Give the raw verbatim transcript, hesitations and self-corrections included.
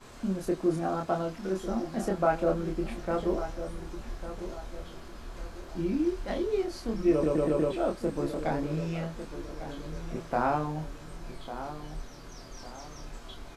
E você cozinha ela na panela de pressão, aí você bate ela no liquidificador. E é isso, virou, virou, virou, virou. Você põe sua carninha e tal, e tal.